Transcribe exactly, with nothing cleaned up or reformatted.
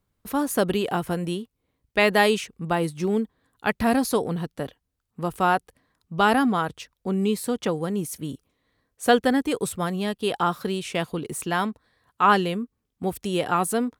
فا صبری آفندی پیدائش باییس جون اٹھارہ سو انہتر وفات بارہ مارچ انیس سو چون عیسوی سلطنت عثمانیہ کے آخری شیخ الاسلام، عالم، مفتی اعظم